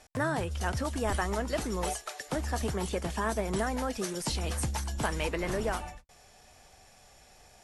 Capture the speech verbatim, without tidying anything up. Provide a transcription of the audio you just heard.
Neu Cloudtopia Bang- und Lippenmousse. Ultrapigmentierte Farbe in neun Multi-Use-Shades. Von Maybelline New York.